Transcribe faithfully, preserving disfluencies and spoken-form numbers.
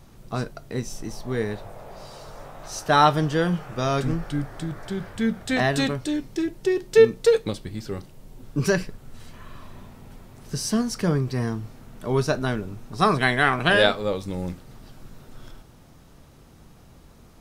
I, it's it's weird. Stavanger, Bergen, Edinburgh. Must be Heathrow. The sun's going down. Or was that Nolan? The sun's going down. Hey? Yeah, that was Nolan.